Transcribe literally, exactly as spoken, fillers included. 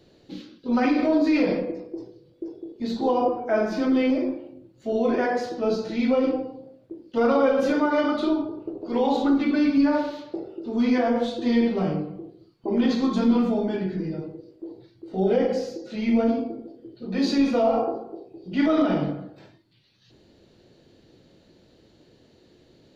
तो नाइन कौन सी है, इसको आप एलसीएम लेंगे, four x plus three Y, twelve LCM आ गया बच्चों, क्रॉस मल्टीप्लाई किया तो वही है स्ट्रेट लाइन, हमने इसको जनरल फॉर्म में लिख दिया फोर एक्स थ्री वाई, तो this is the given line.